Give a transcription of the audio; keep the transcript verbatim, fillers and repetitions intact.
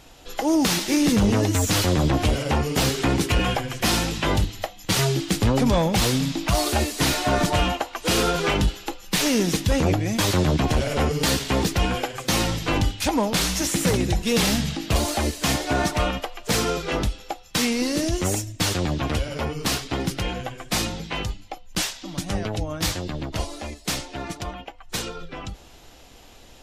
Ooh, is. Come on. Only thing I want is, baby. Come on, just say it again. Only thing I want is. I'm gonna have one.